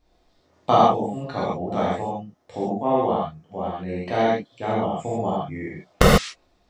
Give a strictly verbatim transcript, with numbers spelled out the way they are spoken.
八號風球好大風，土瓜灣環利街依家橫風橫雨